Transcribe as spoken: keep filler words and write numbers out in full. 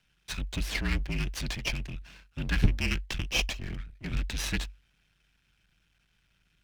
had to throw bullets at each other, and if a bullet touched you, you had to sit